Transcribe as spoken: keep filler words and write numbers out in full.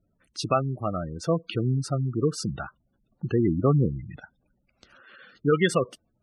지방 관하에서 경상구로 쓴다. 대개 이런 내용입니다. 여기서